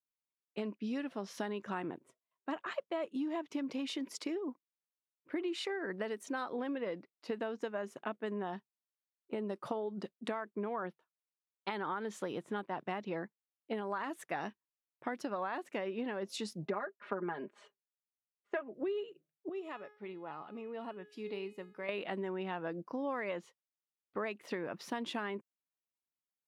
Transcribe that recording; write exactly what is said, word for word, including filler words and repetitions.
in beautiful sunny climates. But I bet you have temptations too. Pretty sure that it's not limited to those of us up in the in the cold, dark north. And honestly, it's not that bad here. In Alaska, parts of Alaska, you know, it's just dark for months. So we we have it pretty well. I mean, we'll have a few days of gray, and then we have a glorious breakthrough of sunshine.